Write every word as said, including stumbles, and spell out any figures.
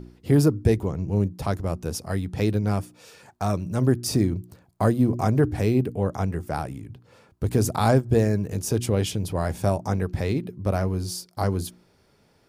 Here's a big one when we talk about this. Are you paid enough? Um, number two, are you underpaid or undervalued? Because I've been in situations where I felt underpaid, but I was I was